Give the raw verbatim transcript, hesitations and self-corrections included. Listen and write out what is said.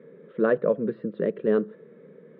vielleicht auch ein bisschen zu erklären,